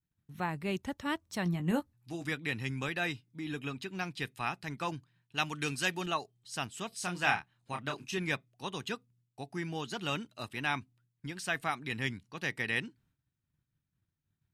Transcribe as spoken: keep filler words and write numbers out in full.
và gây thất thoát cho nhà nước. Vụ việc điển hình mới đây bị lực lượng chức năng triệt phá thành công là một đường dây buôn lậu, sản xuất xăng giả, hoạt động chuyên nghiệp, có tổ chức, có quy mô rất lớn ở phía Nam. Những sai phạm điển hình có thể kể đến: